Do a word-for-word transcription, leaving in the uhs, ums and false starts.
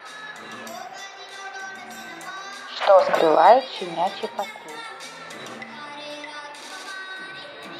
Что скрывает щенячий патруль?